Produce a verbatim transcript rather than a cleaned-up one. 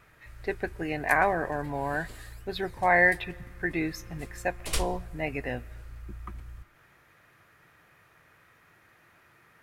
Typically an hour or more was required to produce an acceptable negative.